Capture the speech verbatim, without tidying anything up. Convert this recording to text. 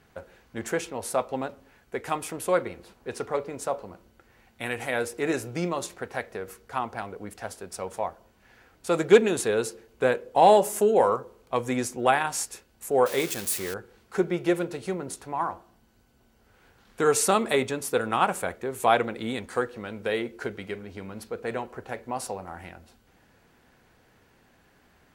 a nutritional supplement that comes from soybeans. It's a protein supplement. And it, has, it is the most protective compound that we've tested so far. So the good news is that all four of these last four agents here could be given to humans tomorrow. There are some agents that are not effective. Vitamin E and curcumin, they could be given to humans, but they don't protect muscle in our hands.